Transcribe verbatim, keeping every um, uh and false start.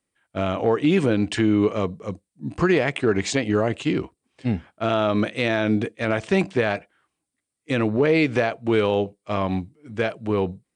uh, or even to a, a pretty accurate extent, your I Q. Mm. Um, and and I think that in a way that will um, that will